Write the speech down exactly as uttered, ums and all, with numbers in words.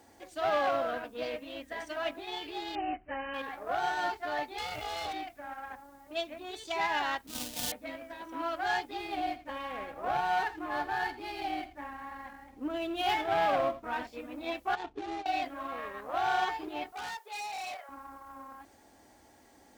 Что девица, что девица, о, что девица, пятьдесят молодица, о, молодица. Мы не ров просим, не по сыну, ох, не по